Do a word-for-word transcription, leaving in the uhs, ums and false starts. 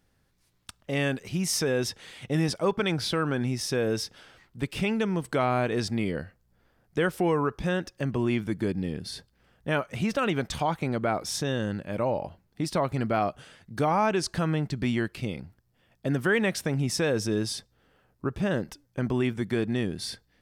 And he says, in his opening sermon, he says, "The kingdom of God is near. Therefore, repent and believe the good news." Now, he's not even talking about sin at all. He's talking about God is coming to be your king. And the very next thing he says is, repent and believe the good news.